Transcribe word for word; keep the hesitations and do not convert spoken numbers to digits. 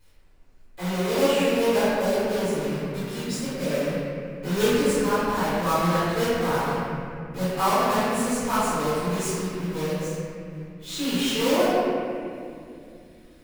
And the little tree that lay listening keeps it there, the wind is caught tight while the other fly, with all the emphasis possible to his squeaky voice. She sure?